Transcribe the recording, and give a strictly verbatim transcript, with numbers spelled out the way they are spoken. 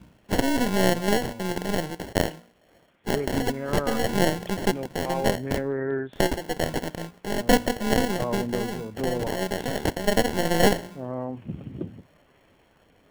Everything mirror, no power mirrors, uh, power windows or door locks. Um,